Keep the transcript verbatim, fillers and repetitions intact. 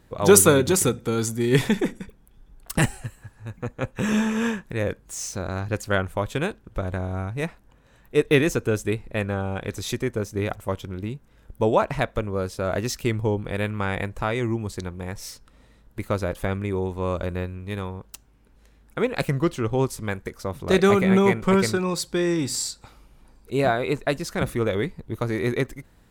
Just a just a Thursday. that's uh, that's very unfortunate, but uh, yeah, it it is a Thursday, and uh, it's a shitty Thursday, unfortunately. But what happened was uh, I just came home, and then my entire room was in a mess because I had family over, and then you know, I mean, I can go through the whole semantics of like they don't I can, know I can, personal I can, space. Yeah, it, I just kind of feel that way because it it, it